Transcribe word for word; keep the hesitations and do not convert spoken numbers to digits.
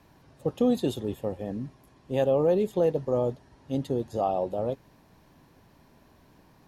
Fortuitously for him, he had already fled abroad into exile directly.